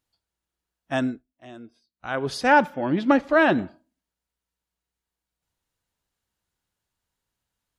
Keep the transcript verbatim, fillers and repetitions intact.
And, and I was sad for him. He's my friend.